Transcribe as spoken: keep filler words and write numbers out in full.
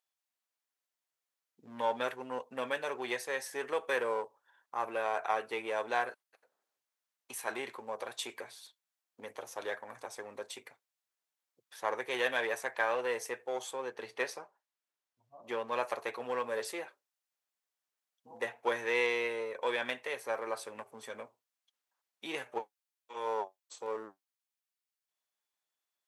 No me orgullo no me enorgullece decirlo, pero habla ah, llegué a hablar y salir con otras chicas, mientras salía con esta segunda chica. A pesar de que ella me había sacado de ese pozo de tristeza, yo no la traté como lo merecía. Después de obviamente esa relación no funcionó. Y después sol